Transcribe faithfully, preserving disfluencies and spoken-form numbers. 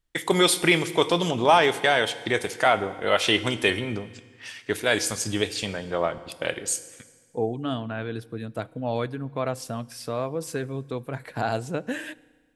E ficou meus primos, ficou todo mundo lá, e eu fiquei, ah, eu acho que queria ter ficado. Eu achei ruim ter vindo. Eu falei, ah, eles estão se divertindo ainda lá de férias. Ou não, né? Eles podiam estar com ódio no coração que só você voltou para casa